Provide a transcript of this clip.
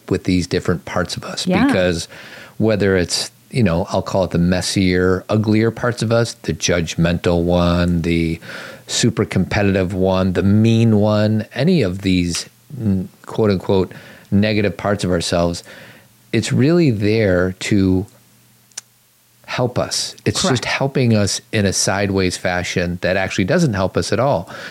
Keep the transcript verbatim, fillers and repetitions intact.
with these different parts of us. Yeah. Because whether it's, you know, I'll call it the messier, uglier parts of us, the judgmental one, the super competitive one, the mean one, any of these quote unquote negative parts of ourselves, it's really there to help us. It's Correct. Just helping us in a sideways fashion that actually doesn't help us at all.